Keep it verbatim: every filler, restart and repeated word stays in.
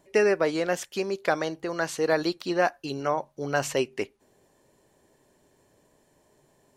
El aceite de ballena es químicamente una cera líquida y no un aceite.